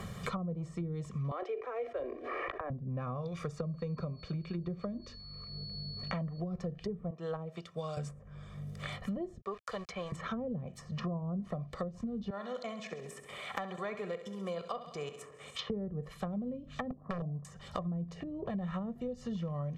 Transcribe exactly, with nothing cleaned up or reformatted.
comedy series Monty Python. And now for something completely different. And what a different life it was. This book contains highlights drawn from personal journal entries and regular email updates shared with family and friends of my two and a half year sojourn